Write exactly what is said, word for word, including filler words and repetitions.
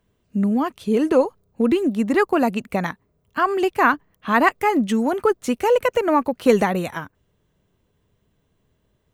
ᱱᱚᱶᱟ ᱠᱷᱮᱞ ᱫᱚ ᱦᱩᱰᱤᱧ ᱜᱤᱫᱽᱨᱟᱹ ᱠᱚ ᱞᱟᱹᱜᱤᱫ ᱠᱟᱱᱟ ᱾ ᱟᱢ ᱞᱮᱠᱟ ᱦᱟᱨᱟᱜ ᱠᱟᱱ ᱡᱩᱣᱟᱹᱱ ᱠᱚ ᱪᱮᱠᱟ ᱞᱮᱠᱟᱛᱮ ᱱᱚᱣᱟ ᱠᱚ ᱠᱷᱮᱞ ᱫᱟᱲᱮᱭᱟᱜᱼᱟ ?